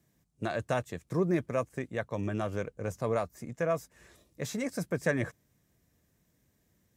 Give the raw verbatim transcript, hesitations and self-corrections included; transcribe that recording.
na etacie, w trudnej pracy jako menadżer restauracji. I teraz ja się nie chcę specjalnie